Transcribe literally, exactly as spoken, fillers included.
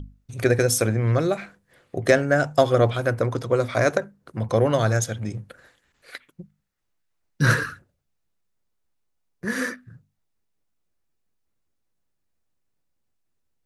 كده كده السردين مملح. وكلنا اغرب حاجه انت ممكن تاكلها في حياتك، مكرونه وعليها سردين.